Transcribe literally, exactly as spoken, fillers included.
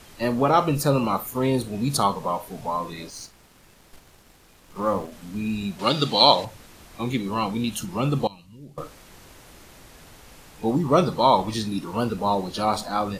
And what I've been telling my friends when we talk about football is, bro, we run the ball. Don't get me wrong. We need to run the ball more. But we run the ball. We just need to run the ball with Josh Allen